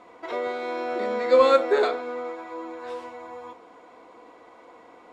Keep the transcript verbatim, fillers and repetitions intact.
Hindi ka mata.